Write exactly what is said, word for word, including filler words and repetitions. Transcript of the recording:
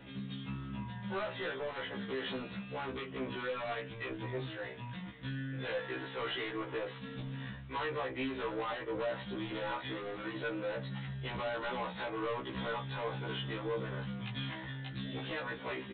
Last year at Vortex Expeditions, one of the big things you realize is the history that is associated with this. Mines like these are why the West is even out here, and the reason that environmentalists have a road to come out and tell us that it should be a wilderness. You can't replace